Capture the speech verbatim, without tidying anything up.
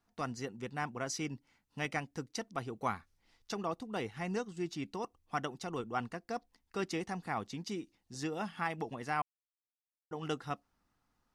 toàn diện Việt Nam-Brazil ngày càng thực chất và hiệu quả, trong đó thúc đẩy hai nước duy trì tốt hoạt động trao đổi đoàn các cấp, cơ chế tham khảo chính trị giữa hai bộ ngoại giao, động lực hợp